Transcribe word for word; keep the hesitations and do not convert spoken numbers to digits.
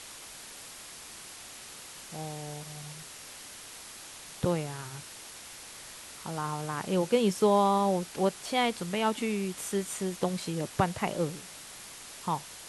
哦，对啊，好啦好啦，诶，我跟你说，我我现在准备要去吃吃东西了，不然太饿了。好。